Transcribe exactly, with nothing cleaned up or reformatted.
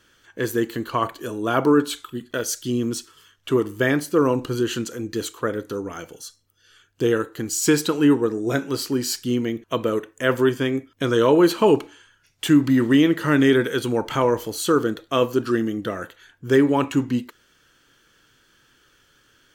as they concoct elaborate sc- uh, schemes to advance their own positions and discredit their rivals. They are consistently, relentlessly scheming about everything, and they always hope to be reincarnated as a more powerful servant of the Dreaming Dark. They want to be